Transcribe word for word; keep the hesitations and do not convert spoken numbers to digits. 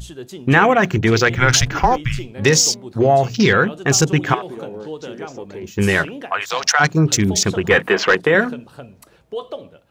Now what I can do is I can actually copy this wall here and simply copy over to this location there. I'll use O tracking to simply get this right there.